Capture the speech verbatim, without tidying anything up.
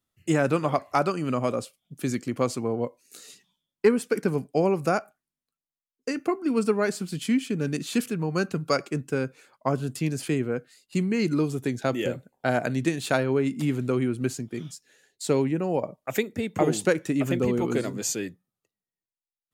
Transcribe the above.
Yeah, I don't know how. I don't even know how that's physically possible. But irrespective of all of that, it probably was the right substitution, and it shifted momentum back into Argentina's favor. He made loads of things happen, yeah. uh, and he didn't shy away, even though he was missing things. So you know what? I think people. I respect it, even I think though people it was, can obviously